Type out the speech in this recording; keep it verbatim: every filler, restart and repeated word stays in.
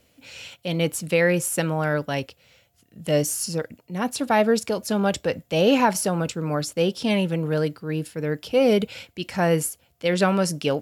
And it's very similar, like the, sur- not survivor's guilt so much, but they have so much remorse. They can't even really grieve for their kid because there's almost guilt